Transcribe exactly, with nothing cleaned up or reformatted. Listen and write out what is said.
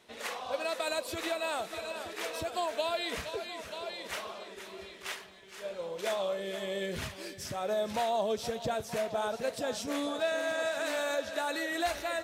ببینم بلد شد یا نه. چه قوقایی رویای سر ما شکست برق چشمونش دلیل خیلی